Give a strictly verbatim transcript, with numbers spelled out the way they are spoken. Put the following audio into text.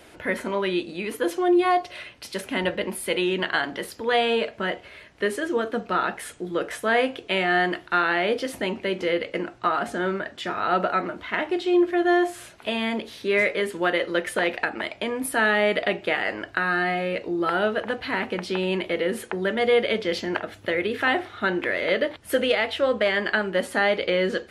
personally used this one yet. It's just kind of been sitting on display, but this is what the box looks like, and I just think they did an awesome job on the packaging for this. And here is what it looks like on the inside. Again, I love the packaging. It is limited edition of thirty-five hundred. So the actual band on this side is